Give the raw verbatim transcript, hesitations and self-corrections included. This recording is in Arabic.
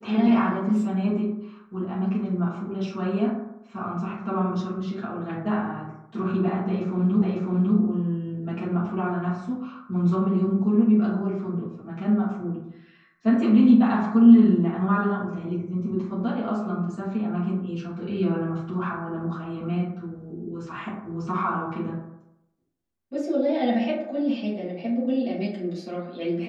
تحبي قعدات الفنادق والأماكن المقفولة شوية، فأنصحِك طبعًا بشرم الشيخ أو الغردقة، تروحي بقى تلاقي فندق تلاقي فندق والمكان مقفول على نَفْسه، ونظام اليوم كُلّه بيبقى جوّه الفندق، فمكان مقفول. فأنتِ قولي لي بقى في كل الأنواع اللي أنا قُلتها لِك دي، أنتِ بتفضّلي أصلًا تسافري أماكن إيه، شاطئية والّا مفتوحة والّا مخيّمات و وصح وصحرا وكده؟ بُصّي والله أنا باحب كل حاجة، أنا باحب كل الأماكن بصراحة، يعني باحب